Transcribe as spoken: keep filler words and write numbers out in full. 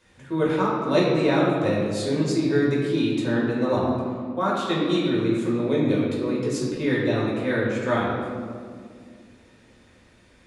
who had hopped lightly out of bed as soon as he heard the key turned in the lock, watched him eagerly from the window till he disappeared down the carriage drive.